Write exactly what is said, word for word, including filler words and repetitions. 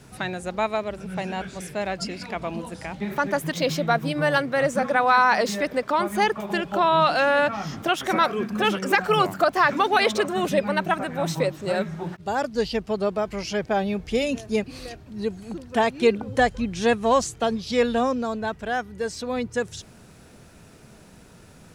Fajna zabawa, bardzo fajna atmosfera, ciekawa muzyka. Fantastycznie się bawimy. Landberry zagrała świetny koncert, tylko e, troszkę ma, trosz, za krótko, tak, mogła jeszcze dłużej, bo naprawdę było świetnie. Bardzo się podoba, proszę panią, pięknie. Takie, taki drzewostan, zielono, naprawdę słońce.